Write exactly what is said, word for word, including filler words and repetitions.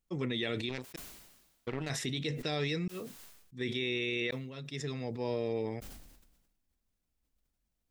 Bueno, ya lo que iba a hacer por una serie que estaba viendo, de que un weón que dice como por